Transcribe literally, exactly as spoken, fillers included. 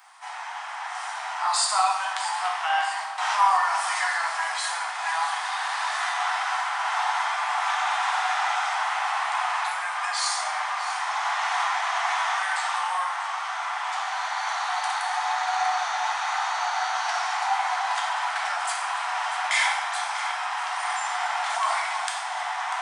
I'll stop it and we'll come back. Alright, I think I got maybe set up now. Do it in this size. There's the door. Cut. Cut.